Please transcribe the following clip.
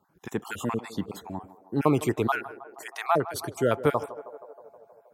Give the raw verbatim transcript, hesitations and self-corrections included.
T'étais présent dans l'équipe à ce moment-là. Non, mais tu étais mal. Tu étais mal parce que tu as peur.